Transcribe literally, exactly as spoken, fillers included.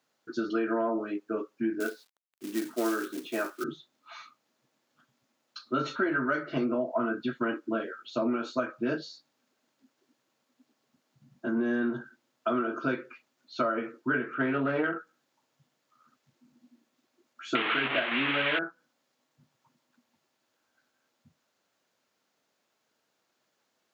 which is later on when we go through this, we do corners and chamfers. Let's create a rectangle on a different layer. So I'm going to select this, and then I'm going to click, sorry, we're going to create a layer. So create that new layer.